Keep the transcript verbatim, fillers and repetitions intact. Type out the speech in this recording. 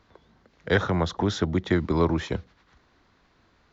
эхо москвы события в беларуси